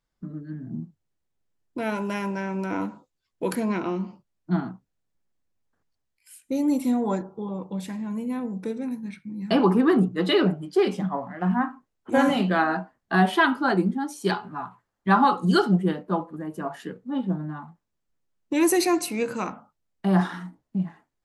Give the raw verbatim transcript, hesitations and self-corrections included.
嗯嗯那那那那，我看看啊。嗯。诶，那天我我我想想，那天我被问了个什么呀？哎，我可以问你个这个问题，这个挺好玩的哈。说那啊，个呃，上课铃声响了，然后一个同学都不在教室，为什么呢？因为在上体育课。哎呀，哎呀，